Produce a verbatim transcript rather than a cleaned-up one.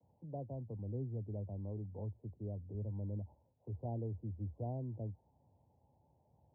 دا ټایم په ملیزیا کې دا ټایم اورید. بہت شکریہ, ډېره مننه. خوشحاله اوسئ, ځان